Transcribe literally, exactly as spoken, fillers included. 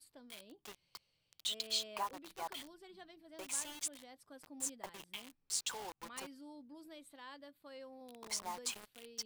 também. É, o Beat Toca Blues ele já vem fazendo vários projetos com as comunidades, né? Mas o Blues na Estrada foi um... Foi